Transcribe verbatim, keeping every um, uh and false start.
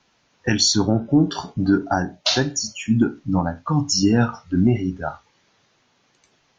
Elle se rencontre de à d'altitude dans la cordillère de Mérida.